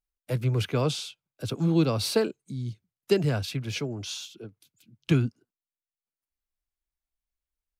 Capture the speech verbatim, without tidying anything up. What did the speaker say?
at vi måske også altså udrydder os selv i den her civilisations øh, død?